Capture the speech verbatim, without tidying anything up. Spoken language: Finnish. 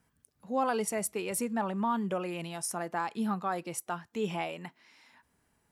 huolellisesti. Ja sitten meillä oli mandoliini, jossa oli tämä ihan kaikista tihein